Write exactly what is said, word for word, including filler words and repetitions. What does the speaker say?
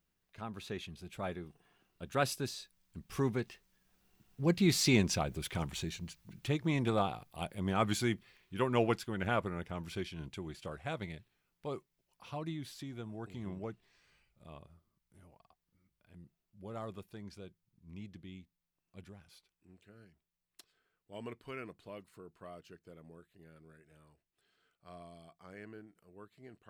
conversations to try to address this, improve it. What do you see inside those conversations? Take me into the, I mean, obviously you don't know what's going to happen in a conversation until we start having it, but how do you see them working, mm-hmm. and what, uh, you know, and what are the things that need to be addressed? Okay. Well, I'm going to put in a plug for a project that I'm working on right now. Uh, I am in, working in